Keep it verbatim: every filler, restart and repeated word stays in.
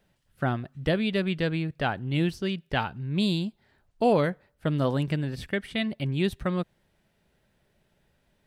from w w w dot newsly dot me or from the link in the description and use promo